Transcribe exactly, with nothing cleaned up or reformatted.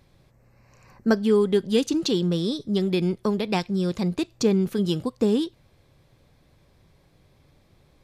Mặc dù được giới chính trị Mỹ nhận định ông đã đạt nhiều thành tích trên phương diện quốc tế,